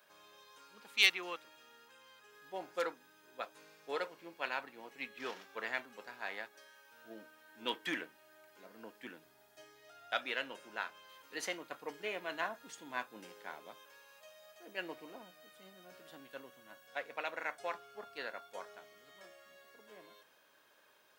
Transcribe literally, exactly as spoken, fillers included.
Não fia de outro. Bom, pero agora eu tenho uma palavra de outro idioma. Por exemplo, botar aí um notulen. A palavra notulen. Tá virando notular. Mas aí não tem problema, não acostumar com ele, cava. Tá virando notular. Não tem que se amitar notular. A palavra rapport, por que rapport? Não tem problema.